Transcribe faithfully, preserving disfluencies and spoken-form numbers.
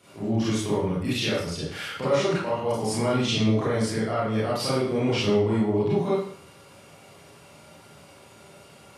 в лучшую сторону. И в частности, Порошенко похвастался наличием у украинской армии абсолютно мощного боевого духа,